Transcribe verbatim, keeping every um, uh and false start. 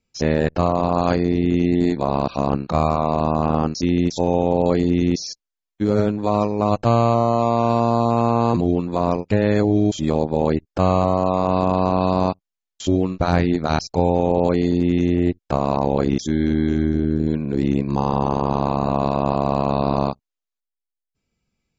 Se taivahan kansi sois, yön vallata, mun valkeus jo voittaa. Sun päiväs koittaa, oi synnyin maa.